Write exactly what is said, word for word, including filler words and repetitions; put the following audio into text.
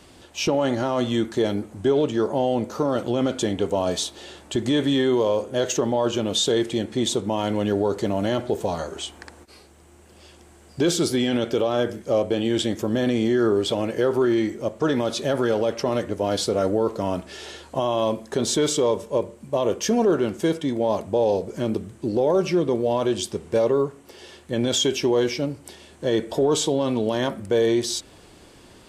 showing how you can build your own current limiting device to give you an extra margin of safety and peace of mind when you're working on amplifiers. This is the unit that I've uh, been using for many years on every, uh, pretty much every electronic device that I work on. Uh, consists of, of about a two hundred fifty watt bulb, and the larger the wattage the better in this situation. A porcelain lamp base,